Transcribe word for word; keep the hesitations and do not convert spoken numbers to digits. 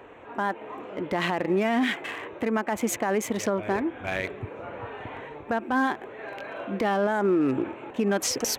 Pak daharnya. Terima kasih sekali Sri Sultan. Baik, baik. Bapak dalam keynote